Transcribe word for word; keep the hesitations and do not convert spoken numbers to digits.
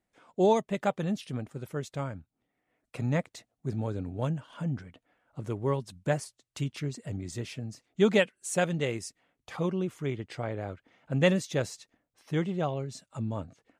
or pick up an instrument for the first time. Connect with more than one hundred of the world's best teachers and musicians. You'll get seven days totally free to try it out, and then it's just thirty dollars a month.